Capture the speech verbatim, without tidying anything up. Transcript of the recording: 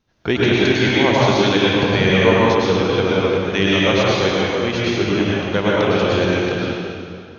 kõikidest puhastusele meie roostusele teil on raskuse võistluse tugevat tõususe edetud.